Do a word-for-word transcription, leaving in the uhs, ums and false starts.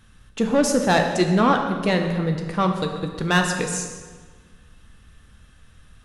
Jehoshaphat did not again come into conflict with Damascus.